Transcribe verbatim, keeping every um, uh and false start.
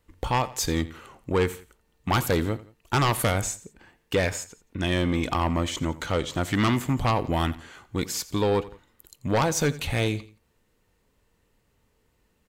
part two with my favourite and our first guest, Naomi, our emotional coach. Now, if you remember from part one, we explored why it's okay